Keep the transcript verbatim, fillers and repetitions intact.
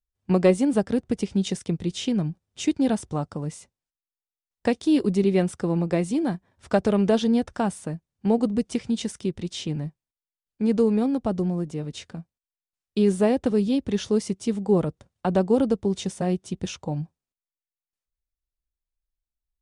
Магазин закрыт по техническим причинам, чуть не расплакалась. Какие у деревенского магазина, в котором даже нет кассы, могут быть технические причины? Недоуменно подумала девочка. И из-за этого ей пришлось идти в город, а до города полчаса идти пешком.